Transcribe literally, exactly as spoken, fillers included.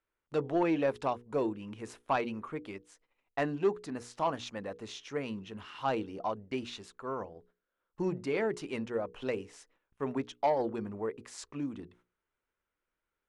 The boy left off goading his fighting crickets and looked in astonishment at the strange and highly audacious girl, who dared to enter a place from which all women were excluded.